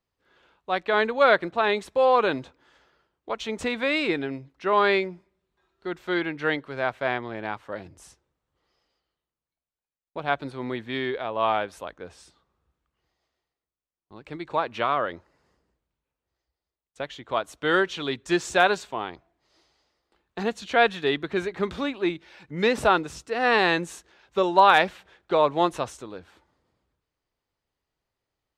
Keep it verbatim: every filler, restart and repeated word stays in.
like going to work and playing sport and watching T V and enjoying good food and drink with our family and our friends. What happens when we view our lives like this? Well, it can be quite jarring. It's actually quite spiritually dissatisfying. And it's a tragedy because it completely misunderstands the life God wants us to live.